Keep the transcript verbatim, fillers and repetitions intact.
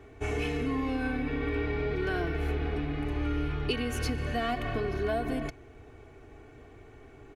Pure love. It is to that beloved